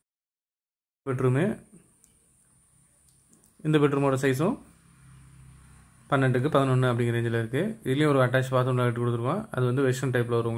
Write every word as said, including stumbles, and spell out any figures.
Bedroom. இந்த பெட்ரூமோட சைஸும் பன்னெண்டுக்கு பதினொன்று அப்படிங்கிற ரேஞ்சில் இருக்குது. இதுலேயும் ஒரு அட்டாச் பாத்ரூம் எடுத்து கொடுத்துருக்கோம். அது வந்து வெஸ்டர்ன் டைப்பில் வரும்.